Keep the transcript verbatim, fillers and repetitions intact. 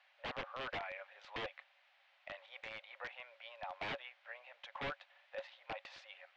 Never heard I of his like. And he bade Ibrahim bin al-Mahdi bring him to court, that he might see him.